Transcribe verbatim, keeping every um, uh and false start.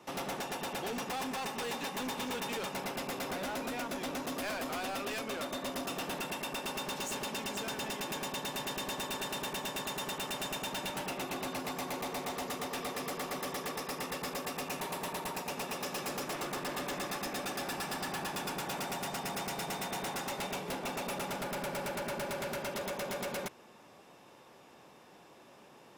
Onu tam basmayınca tım tım ötüyor. Ayarlayamıyor. Evet, ayarlayamıyor. Spinning üzerine gidiyor.